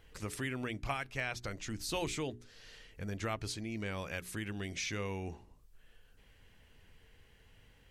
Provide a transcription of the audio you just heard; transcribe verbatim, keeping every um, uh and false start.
the Freedom Ring podcast on Truth Social, and then drop us an email at freedom ring show